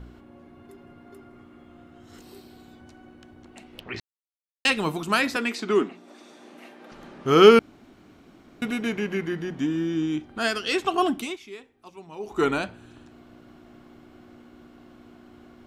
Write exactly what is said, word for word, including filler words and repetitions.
Kijk, maar volgens mij is daar niks te doen. Uh. Nou ja, er is nog wel een kistje. Als we omhoog kunnen.